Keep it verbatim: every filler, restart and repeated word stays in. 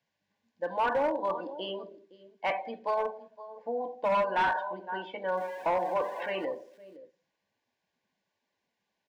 The model will be aimed at people who tow large recreational or work trailers.